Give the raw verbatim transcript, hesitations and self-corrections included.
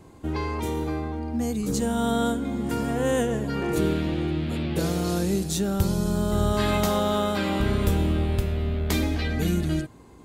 मेरी जान है बताए जान।